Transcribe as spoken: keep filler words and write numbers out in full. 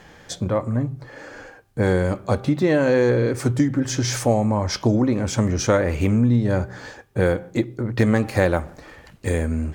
kristendommen, ikke? Øh, og de der øh, fordybelsesformer og skolinger, som jo så er hemmelige, øh, det man kalder øh,